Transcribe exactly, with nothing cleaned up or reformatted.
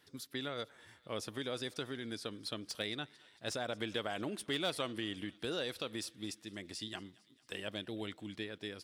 som spiller, og selvfølgelig også efterfølgende som, som træner. Altså er der, vil der være nogle spillere, som vil lytte bedre efter, hvis, hvis det, man kan sige, jamen, da jeg vandt O L-guld der og der,